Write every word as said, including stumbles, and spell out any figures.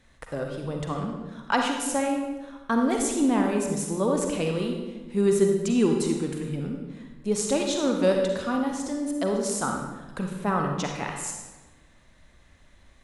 Though he went on, I should say, unless he marries Miss Lois Cayley, who is a deal too good for him, the estate shall revert to Kynaston's eldest son, a confounded jackass.